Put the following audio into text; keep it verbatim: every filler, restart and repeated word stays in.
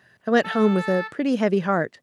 I went home with a pretty heavy heart.